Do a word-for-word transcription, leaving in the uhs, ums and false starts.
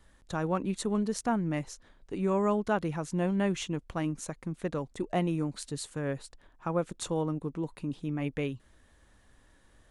But I want you to understand, miss, that your old daddy has no notion of playing second fiddle to any youngster's first, however tall and good-looking he may be.